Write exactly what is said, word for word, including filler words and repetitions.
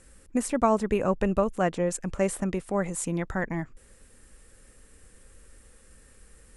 Mister Balderby opened both ledgers and placed them before his senior partner.